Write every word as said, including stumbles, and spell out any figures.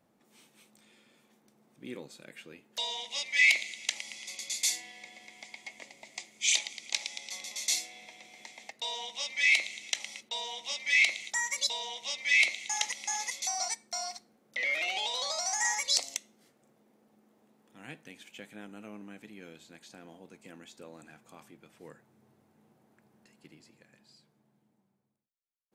The Beatles, actually. Alright, thanks for checking out another one of my videos. Next time I'll hold the camera still and have coffee before. Take it easy, guys.